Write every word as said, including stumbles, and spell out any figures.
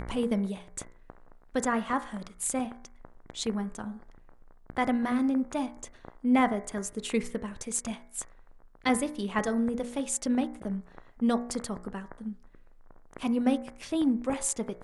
pay them yet. But I have heard it said," she went on, "that a man in debt never tells the truth about his debts, as if he had only the face to make them, not to talk about them. Can you make a clean breast of it